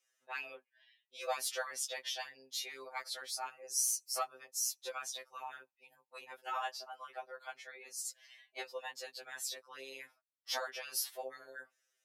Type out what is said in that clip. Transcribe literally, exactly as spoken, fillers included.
that U S jurisdiction to exercise some of its domestic law. You know, we have not, unlike other countries, implemented domestically charges for